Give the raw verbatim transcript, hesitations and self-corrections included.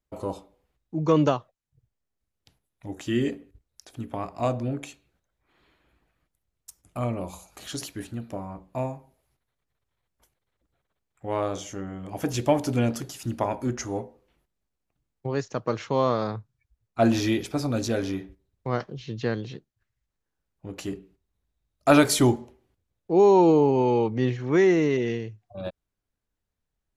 Encore. Ouganda. Ok. Ça finit par un A donc. Alors, quelque chose qui peut finir par un A. Ouais, je... En fait, j'ai pas envie de te donner un truc qui finit par un E, tu vois. En vrai, si t'as pas le choix, Alger. Je sais pas si on a dit Alger. euh, ouais, j'ai dit Alger. Ok. Ajaccio. Oh, bien joué.